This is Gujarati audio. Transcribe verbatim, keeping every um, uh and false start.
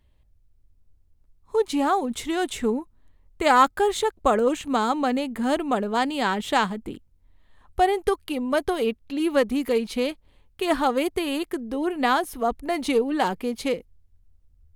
હું જ્યાં ઉછર્યો છું તે આકર્ષક પડોશમાં મને ઘર મળવાની આશા હતી, પરંતુ કિંમતો એટલી વધી ગઈ છે કે હવે તે એક દૂરના સ્વપ્ન જેવું લાગે છે.